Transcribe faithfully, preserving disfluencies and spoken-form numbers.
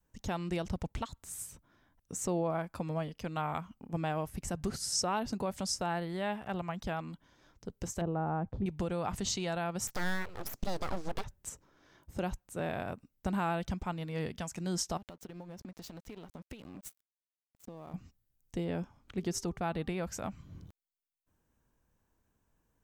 kan delta på plats så kommer man ju kunna vara med och fixa bussar som går från Sverige, eller man kan typ beställa klibbor och affischera över stan och sprida ordet. För att eh, den här kampanjen är ju ganska nystartad, så det är många som inte känner till att den finns. Så det ligger ett stort värde i det också.